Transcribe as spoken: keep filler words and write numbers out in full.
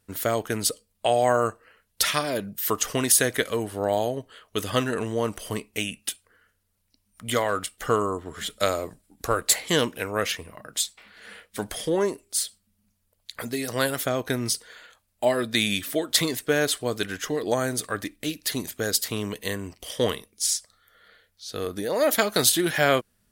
Falcons are tied for twenty-second overall with one hundred one point eight yards per uh, per attempt in rushing yards. For points, the Atlanta Falcons are the fourteenth best, while the Detroit Lions are the eighteenth best team in points. So the Atlanta Falcons do have